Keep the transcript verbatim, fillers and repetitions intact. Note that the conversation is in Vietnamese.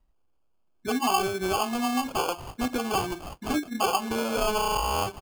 Đúng rồi, thì ông mới nói thật. Nói chung là nếu mà ông đi uh,